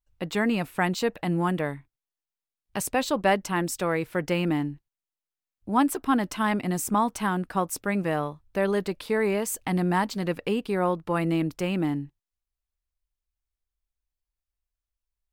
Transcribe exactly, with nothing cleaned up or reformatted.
a journey of friendship and wonder. A special bedtime story for Damon. Once upon a time in a small town called Springville, there lived a curious and imaginative eight-year-old boy named Damon.